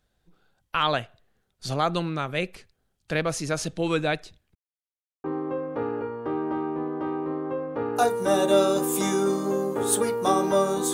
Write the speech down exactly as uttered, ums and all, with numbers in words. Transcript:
Ale vzhľadom na vek treba si zase povedať, I've met a few sweet mamas